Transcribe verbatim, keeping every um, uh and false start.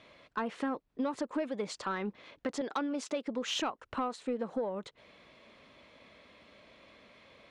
I felt not a quiver this time, but an unmistakable shock passed through the horde.